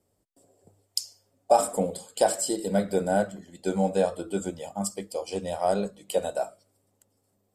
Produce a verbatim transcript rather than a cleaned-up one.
Par contre, Cartier et Macdonald lui demandèrent de devenir inspecteur général du Canada.